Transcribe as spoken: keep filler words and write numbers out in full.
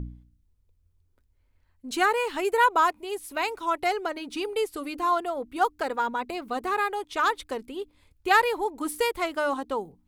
જ્યારે હૈદરાબાદની swank hotel મને જિમની સુવિધાઓનો ઉપયોગ કરવા માટે વધારાનો ચાર્જ કરતી ત્યારે હું ગુસ્સે થઈ ગયો હતો.